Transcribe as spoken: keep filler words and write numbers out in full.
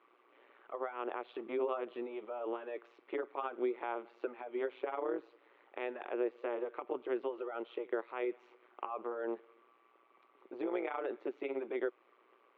Around Ashtabula, Geneva, Lenox, Pierpont, we have some heavier showers. And as I said, a couple drizzles around Shaker Heights, Auburn. Zooming out into seeing the bigger